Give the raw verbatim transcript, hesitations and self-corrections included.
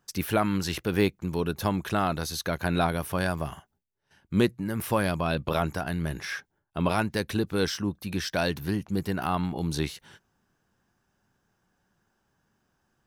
Als die Flammen sich bewegten, wurde Tom klar, dass es gar kein Lagerfeuer war. Mitten im Feuerball brannte ein Mensch. Am Rand der Klippe schlug die Gestalt wild mit den Armen um sich